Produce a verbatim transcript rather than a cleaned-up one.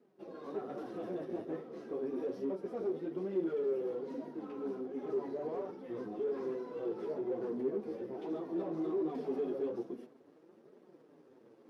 Parce que ça, je vous ai donné le pouvoir. On a, on a, on a, on a un projet de faire beaucoup de